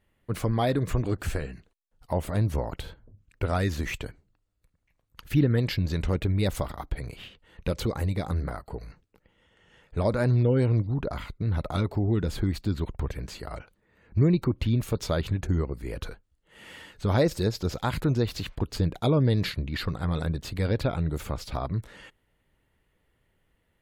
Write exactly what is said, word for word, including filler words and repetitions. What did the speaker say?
und Vermeidung von Rückfällen. Auf ein Wort. Drei Süchte. Viele Menschen sind heute mehrfach abhängig. Dazu einige Anmerkungen. Laut einem neueren Gutachten hat Alkohol das höchste Suchtpotenzial. Nur Nikotin verzeichnet höhere Werte. So heißt es, dass achtundsechzig Prozent aller Menschen, die schon einmal eine Zigarette angefasst haben,